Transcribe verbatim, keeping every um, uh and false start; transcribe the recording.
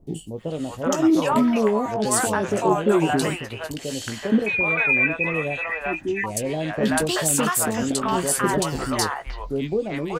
Votar a favor. Adelante, en buena medida.